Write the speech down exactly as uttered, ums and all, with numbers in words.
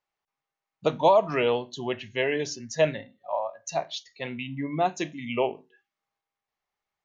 The guardrail to which various antennae are attached can be pneumatically lowered.